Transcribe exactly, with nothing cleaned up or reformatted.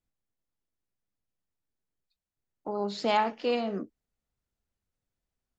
O sea que